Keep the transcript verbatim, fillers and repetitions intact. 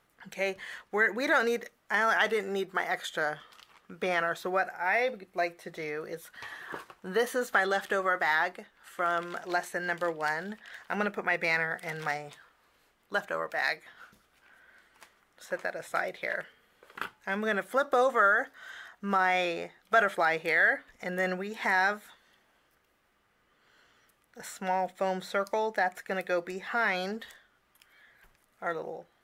Okay, we're, we don't need, I, I didn't need my extra banner. So what I like to do is, this is my leftover bag from lesson number one. I'm going to put my banner in my leftover bag. Set that aside here. I'm going to flip over my butterfly here, and then we have a small foam circle that's going to go behind our little